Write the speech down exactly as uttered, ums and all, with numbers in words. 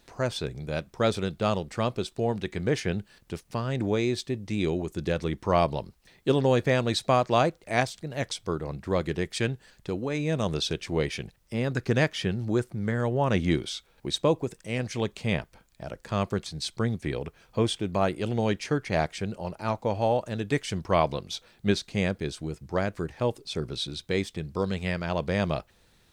pressing that President Donald Trump has formed a commission to find ways to deal with the deadly problem. Illinois Family Spotlight asked an expert on drug addiction to weigh in on the situation and the connection with marijuana use. We spoke with Angela Camp at a conference in Springfield hosted by Illinois Church Action on alcohol and addiction problems. Miz Camp is with Bradford Health Services based in Birmingham, Alabama.